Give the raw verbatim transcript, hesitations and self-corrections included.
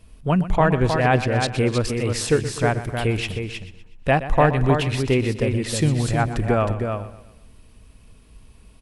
One part of his address gave us a certain gratification, that part in which he stated that he soon would have to go.